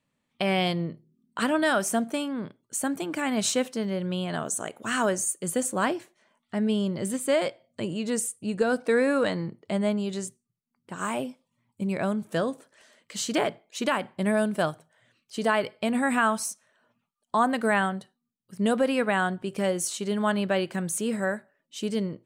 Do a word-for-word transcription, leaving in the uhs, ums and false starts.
And I don't know, something something kind of shifted in me, and I was like, wow, is is this life? I mean, is this it? Like you just, you go through and and then you just die in your own filth? Because she did. She died in her own filth. She died in her house, on the ground, with nobody around, because she didn't want anybody to come see her. She didn't